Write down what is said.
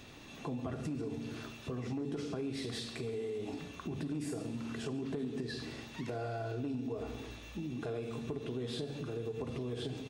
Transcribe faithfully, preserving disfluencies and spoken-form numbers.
compartido polos moitos países que utilizan, que son utentes da lingua galaico-portuguesa, galego-portuguesa,